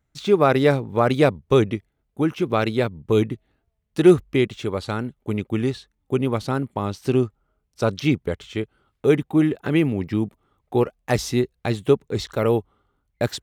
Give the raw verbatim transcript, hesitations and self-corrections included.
یہِ چھِ واریاہ واریاہ بٔڑۍ کُلۍ چھِ واریاہ بٔڑۍ تٕرٛہ پیٹہِ چھِ وَسان کُنہِ کُلِس کُنہِ وَسان پانٛژھ تٕرٛہ ژَتجی پیٚٹہِ چھِ أڑۍ کُلۍ اَمے موٗجوٗب کوٚر اَسہِ اَسہِ دوٚپ أسۍ کَرو ایٚکس